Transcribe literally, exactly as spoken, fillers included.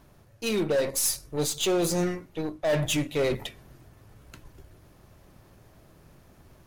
Eudex was chosen to educate.